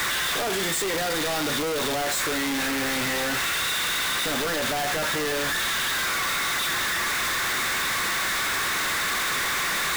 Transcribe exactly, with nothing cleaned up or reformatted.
Well, as you can see, it hasn't gone to blue or black screen or anything here. I'm going to bring it back up here.